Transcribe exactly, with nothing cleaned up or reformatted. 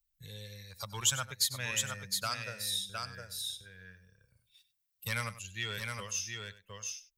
Ε, θα μπορούσε να παίξει με Ντάντας και έναν από τους δύο εκτός.